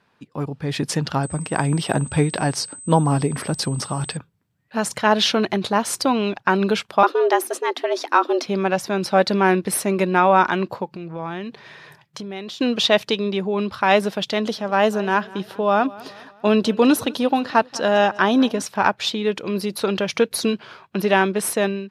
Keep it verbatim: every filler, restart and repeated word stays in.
die Europäische Zentralbank ja eigentlich anpeilt als normale Inflationsrate. Du hast gerade schon Entlastung angesprochen. Das ist natürlich auch ein Thema, das wir uns heute mal ein bisschen genauer angucken wollen. Die Menschen beschäftigen die hohen Preise verständlicherweise nach wie vor. Und die Bundesregierung hat äh, einiges verabschiedet, um sie zu unterstützen und sie da ein bisschen